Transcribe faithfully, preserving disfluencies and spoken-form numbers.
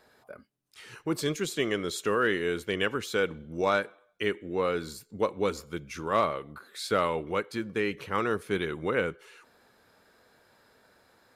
them. What's interesting in the story is they never said what it was, what was the drug. So what did they counterfeit it with?